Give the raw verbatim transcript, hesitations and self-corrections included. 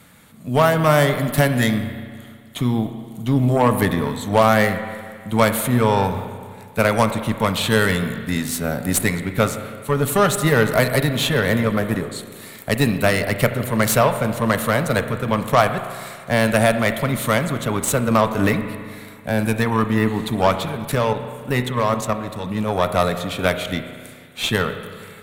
Why am I intending to do more videos? Why do I feel that I want to keep on sharing these, uh, these things? Because for the first years, I, I didn't share any of my videos. I didn't. I, I kept them for myself and for my friends, and I put them on private. And I had my twenty friends, which I would send them out the link, and then they would be able to watch it until later on somebody told me, you know what, Alex, you should actually share it.